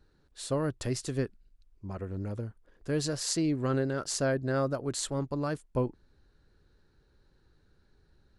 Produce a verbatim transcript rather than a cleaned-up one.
"Sorra a taste of it," muttered another. "There's a sea running outside now that would swamp a lifeboat."